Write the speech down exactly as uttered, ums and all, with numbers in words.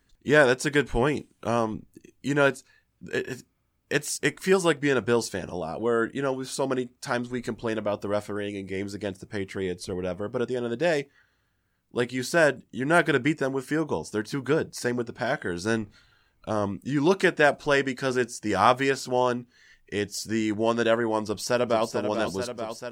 Yeah, that's a good point. Um, you know, it's it, it's it feels like being a Bills fan a lot, where, you know, so many times we complain about the refereeing in games against the Patriots or whatever, but at the end of the day, like you said, you're not going to beat them with field goals. They're too good. Same with the Packers. And um, you look at that play because it's the obvious one. It's the one that everyone's upset about, upset the one about, that was about,